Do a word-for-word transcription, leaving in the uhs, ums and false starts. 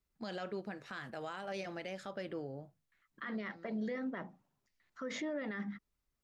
เหมือนเราดูผ่านๆแต่ว่าเรายังไม่ได้เข้าไปดูอันเนี้ยเป็นเรื่องแบบเขาชื่อเลยนะ